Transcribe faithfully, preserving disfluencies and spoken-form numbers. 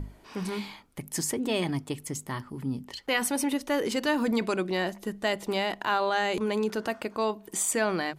Mm-hmm. Tak co se děje na těch cestách uvnitř? Já si myslím, že, v té, že to je hodně podobně té tmě, ale není to tak jako silné.